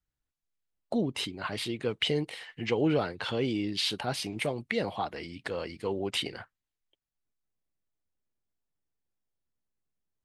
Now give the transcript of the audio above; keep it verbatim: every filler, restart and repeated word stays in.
固体呢，还是一个偏柔软，可以使它形状变化的一个一个物体呢？